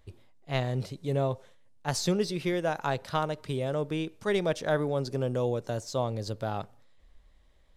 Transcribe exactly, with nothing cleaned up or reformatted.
And, you know, as soon as you hear that iconic piano beat, pretty much everyone's going to know what that song is about.